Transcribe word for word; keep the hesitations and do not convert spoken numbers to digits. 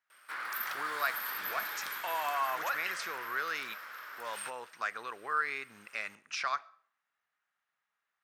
We were like, what? Uh, Which what? made us feel really, well, both like a little worried and, and shocked